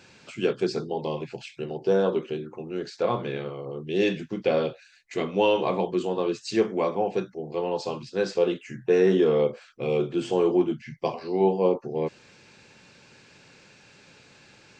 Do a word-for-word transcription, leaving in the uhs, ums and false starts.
Puis après, ça demande un effort supplémentaire de créer du contenu, et cetera. Mais, euh, mais du coup, t'as, tu vas moins avoir besoin d'investir. Ou avant, en fait, pour vraiment lancer un business, il fallait que tu payes euh, euh, deux cents euros de pub par jour pour,